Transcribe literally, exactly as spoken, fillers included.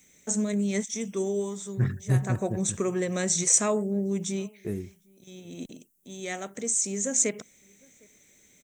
as manias de idoso, já tá com alguns problemas de saúde Sei. e, e ela precisa ser